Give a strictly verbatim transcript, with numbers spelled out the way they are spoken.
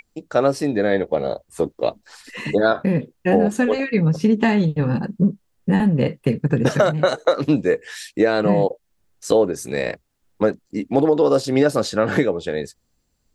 悲しんでないのかな。そっか。いや、うん。あの、それよりも知りたいのは、んなんでっていうことでしょうね。なんで、いや、あはい。の、そうですね。まあ、いもともと私、皆さん知らないかもしれないです。